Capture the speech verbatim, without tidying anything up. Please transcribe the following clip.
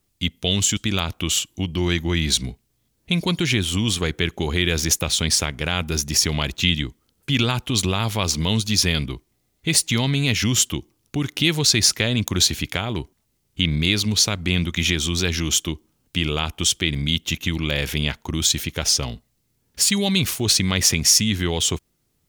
e Pôncio Pilatos o do egoísmo. Enquanto Jesus vai percorrer as estações sagradas de seu martírio, Pilatos lava as mãos dizendo: "Este homem é justo, por que vocês querem crucificá-lo?" E mesmo sabendo que Jesus é justo, Pilatos permite que o levem à crucificação. Se o homem fosse mais sensível ao sofrimento,